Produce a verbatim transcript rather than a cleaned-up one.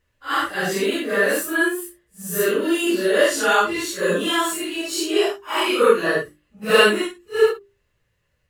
اتھ عجٲیب گرس منٛز ضروٗری رٲچھ راوٹھٕچ کٔمی آسنہٕ کِنۍ چھ یہ اکہ گوٚٹ لد، گندٕ تہٕ